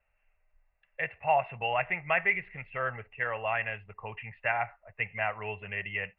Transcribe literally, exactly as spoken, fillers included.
It's possible. I think my biggest concern with Carolina is the coaching staff. I think Matt Rule's an idiot.